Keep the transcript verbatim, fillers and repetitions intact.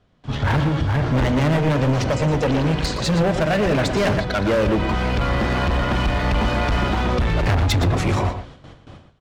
Mañana hay una demostración de Thermomix. Pues es el Ferrari de las tías. Cambia de look. Acá, chico, fijo.